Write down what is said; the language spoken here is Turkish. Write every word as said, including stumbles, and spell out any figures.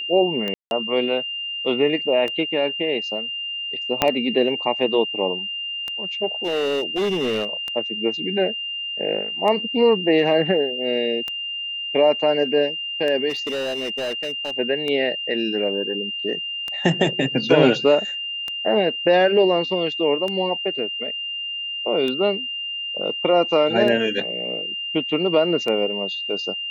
olmuyor ya. Böyle özellikle erkek erkeğeysen işte hadi gidelim kafede oturalım. O çok e, uymuyor açıkçası. Bir de e, mantıklı değil. Hani e, kıraathanede çaya beş lira yemek yerken kafede niye elli lira verelim ki? Değil mi? Sonuçta evet, değerli olan sonuçta orada muhabbet etmek. O yüzden e, kıraathane Aynen öyle. e, kültürünü ben de severim açıkçası.